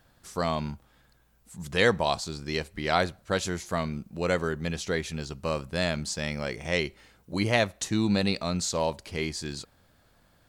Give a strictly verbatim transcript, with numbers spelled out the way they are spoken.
from their bosses, the F B I's, pressures from whatever administration is above them saying like, hey, we have too many unsolved cases.